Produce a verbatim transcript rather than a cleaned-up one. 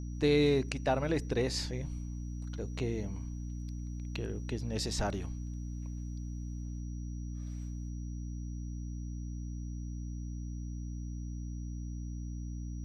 de quitarme el estrés, ¿sí? Creo que, creo que es necesario.